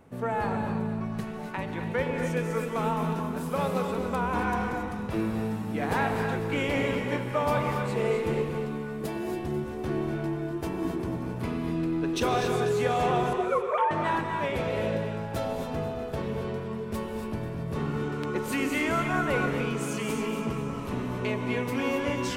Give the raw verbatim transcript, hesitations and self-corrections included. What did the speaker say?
And your face is as long, as long as a mile. You have to give before you take. The choice is yours, not fair. It's easier than A B C if you really